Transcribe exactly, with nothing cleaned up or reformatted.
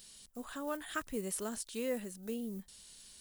Oh, how unhappy this last year has been.